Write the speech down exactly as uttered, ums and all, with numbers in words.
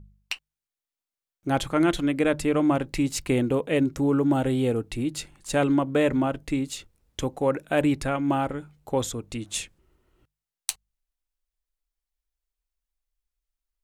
Ng'ato ka ng'ato nigi ratiro mar tich kendo en thuolo mar yiero tich, chal maber mar tich, to kod arita mar koso tich.